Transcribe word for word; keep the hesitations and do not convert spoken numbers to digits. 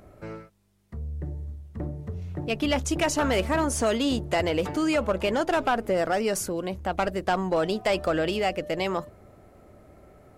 Y aquí las chicas ya me dejaron solita en el estudio porque en otra parte de Radio Zoom, esta parte tan bonita y colorida que tenemos